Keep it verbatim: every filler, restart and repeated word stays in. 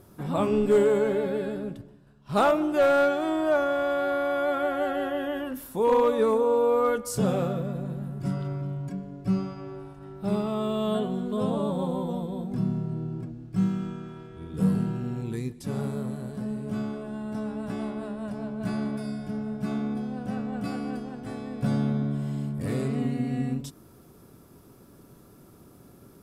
hungered, hungered for your touch alone, lonely time. And